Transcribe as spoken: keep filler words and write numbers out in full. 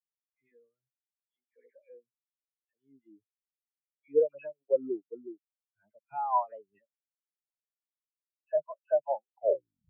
Yêuยิ่งช่วยก็เอออันนี้ดีคือเราไม่นั่งวนลูปวนลูปหากับข้าวอะไรอย่างเงี้ยใช้ของใช้ของ